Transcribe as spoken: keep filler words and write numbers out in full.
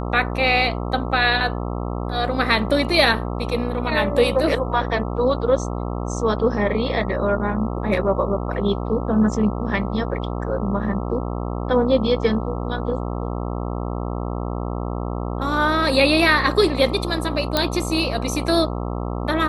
pakai tempat uh, rumah hantu itu ya, bikin rumah hantu itu. Pakai rumah hantu, terus suatu hari ada orang kayak bapak-bapak gitu sama selingkuhannya pergi ke rumah hantu, tahunya dia jantungan terus. Oh, ya ya ya, aku lihatnya cuma sampai itu aja sih. Habis itu entahlah